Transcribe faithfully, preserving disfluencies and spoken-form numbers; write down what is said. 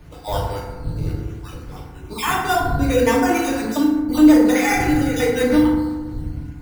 ஞாபகம் இதை நம்பளிக்க வேண்டும். நீங்கள் விளையாடுகிறீர்கள் வேண்டும்.